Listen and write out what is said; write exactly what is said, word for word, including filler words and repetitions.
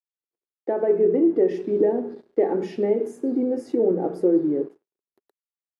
Dabei gewinnt der Spieler, der am schnellsten die Mission absolviert.